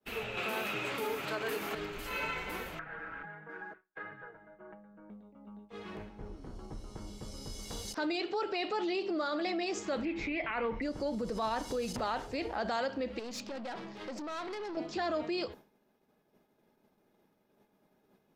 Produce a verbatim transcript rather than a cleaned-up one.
बहुत ज़्यादा दिक्कत है। हमीरपुर पेपर लीक मामले में सभी छह आरोपियों को बुधवार को एक बार फिर अदालत में पेश किया गया। इस मामले में मुख्य आरोपी